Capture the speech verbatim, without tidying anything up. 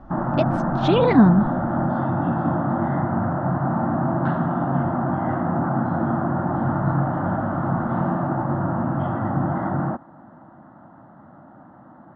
It's Jam!